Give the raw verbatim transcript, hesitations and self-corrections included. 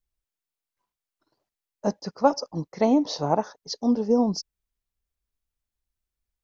It tekoart oan kreamsoarch is ûnderwilens.